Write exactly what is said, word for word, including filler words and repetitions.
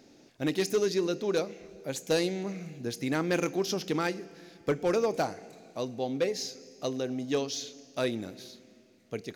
En aquesta legislatura estem destinant més recursos que mai per poder dotar els bombers amb les millors eines, perquè